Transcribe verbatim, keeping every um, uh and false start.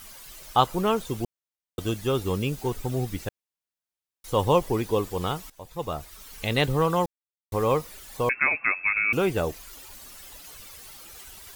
আপোনাৰ চুবুৰীত প্ৰযোজ্য জ'নিং ক'ডসমূহ বিচাৰি চহৰ পৰিকল্পনা অথবা এনে ধৰণৰ ঘৰৰ চৰকাৰলৈ যাওক।